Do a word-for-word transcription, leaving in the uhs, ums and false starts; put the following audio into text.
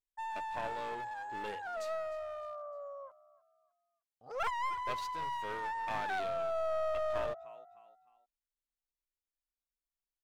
Apollo Lit. Bustin' Fur Audio. Apollo.